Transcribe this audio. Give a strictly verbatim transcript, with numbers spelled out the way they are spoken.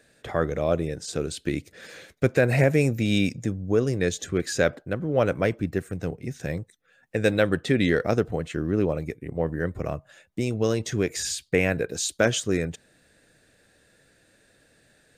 target audience, so to speak. But then having the the willingness to accept, number one, it might be different than what you think. And then number two, to your other points, you really want to get more of your input on, being willing to expand it, especially in